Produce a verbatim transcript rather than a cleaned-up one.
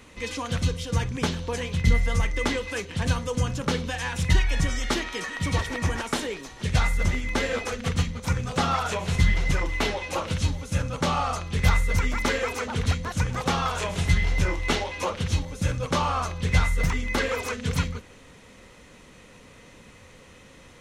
It's trying to flip shit like me, but ain't nothing like the real thing. And I'm the one to bring the ass kick until you're chicken. So watch me when I sing. You got to be real when you read between the lines. Don't speak no thought, but the truth is in the rhyme. You got to be real when you read between the lines. Don't speak no thought, but the truth is in the rhyme. You got to be real when you read between the lines.